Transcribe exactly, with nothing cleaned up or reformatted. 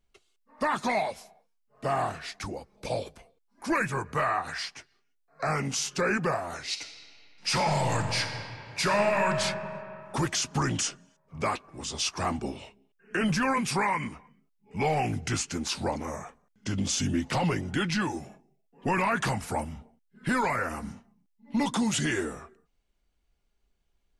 Back off! Bashed to a pulp. Greater bashed. And stay bashed. Charge! Charge! Quick sprint. That was a scramble. Endurance run! Long distance runner. Didn't see me coming, did you? Where'd I come from? Here I am. Look who's here.